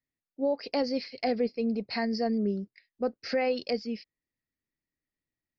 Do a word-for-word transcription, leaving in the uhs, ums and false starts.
Walk as if everything depends on me, but pray as if